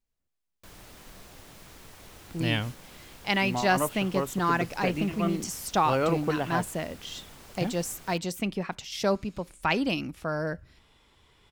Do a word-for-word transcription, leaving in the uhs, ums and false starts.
leave. Yeah. And I just think it's not, a, I think we need to stop doing that message. I just, I just think you have to show people fighting for